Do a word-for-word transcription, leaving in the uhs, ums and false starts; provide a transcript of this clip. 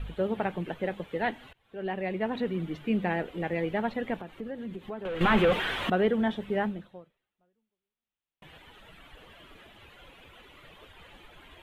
sobre todo para complacer a Cospedal. Pero la realidad va a ser bien distinta. La realidad va a ser que a partir del veinticuatro de mayo va a haber una sociedad mejor.